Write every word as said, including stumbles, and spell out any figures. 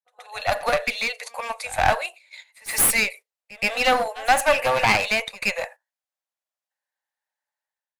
والاجواء بالليل بتكون لطيفه قوي في الصيف، جميله ومناسبه لجو العائلات وكده.